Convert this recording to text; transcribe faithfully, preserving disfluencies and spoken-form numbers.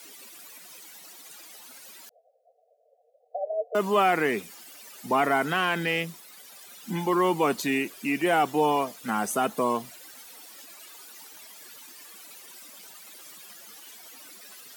February gbara naanị mkpụrụ ụbọchị iri abụọ na asatọ.